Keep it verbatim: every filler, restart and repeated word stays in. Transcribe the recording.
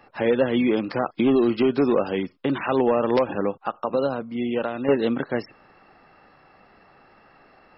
hay'adaha U N ka iyadoo ujeedadu ahayd in xal waara loo helo caqabadaha biyo yaraaneed ee markaas